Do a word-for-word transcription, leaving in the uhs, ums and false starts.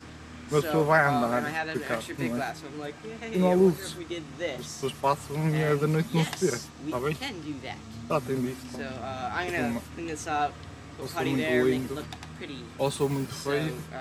Eu so, sou vai andar. Um, I had an extra big glass, so I'm like, hey, I wonder if we did this. As pessoas passam e é da noite não se vê. Tá bem? Can do that. Tá, tem disso. So uh, I'm gonna clean this up, put putty there, make it look pretty. Ou sou muito feio.